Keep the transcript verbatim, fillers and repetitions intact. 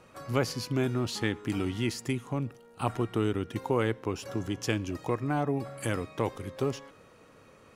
βασισμένο σε επιλογή στίχων από το ερωτικό έπος του Βιτσέντζου Κορνάρου, Ερωτόκριτος,